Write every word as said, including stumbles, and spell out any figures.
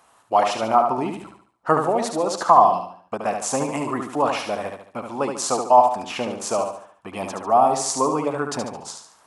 Why should I not believe you? Her voice was calm, but that same angry flush that had of late so often shown itself began to rise slowly at her temples.